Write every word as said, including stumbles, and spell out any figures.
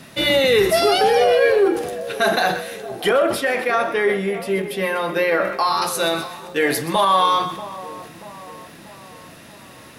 Go check out their YouTube channel. They are awesome. There's Mom.